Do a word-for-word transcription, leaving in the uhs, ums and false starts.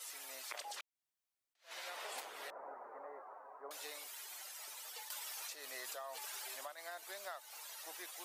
ရုံးချင်းအခြေအနေအကြောင်းမြန်မာနိုင်ငံအတွင်းကကိုဗစ်